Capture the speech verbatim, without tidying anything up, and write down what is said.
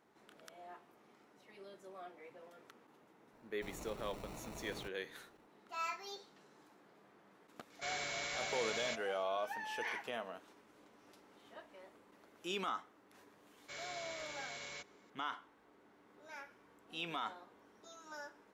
Yeah, three loads of laundry going. Baby's still helping since yesterday. Daddy? I pulled the Dandria off and shook the camera. Shook it? Ima. Ma. Ma. Ima. Ima.